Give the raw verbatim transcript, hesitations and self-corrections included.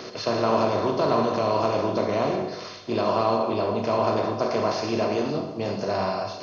Esa es la hoja de ruta, la única hoja de ruta que hay y la, hoja, y la única hoja de ruta que va a seguir habiendo mientras